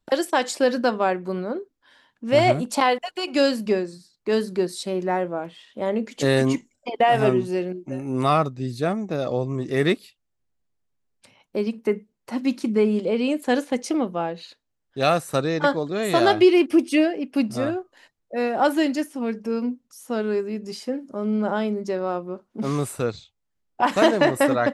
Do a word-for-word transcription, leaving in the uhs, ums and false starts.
Sarı saçları da var bunun. Hı Ve hı. içeride de göz göz, göz göz şeyler var. Yani küçük E, küçük şeyler var hem üzerinde. nar diyeceğim de olmuyor. Erik. Erik de tabii ki değil. Erik'in sarı saçı mı var? Ya sarı erik Ah, oluyor sana ya. bir ipucu, Ha. ipucu. Ee, az önce sorduğum soruyu düşün. Onunla aynı cevabı. Mısır. Sen de mısır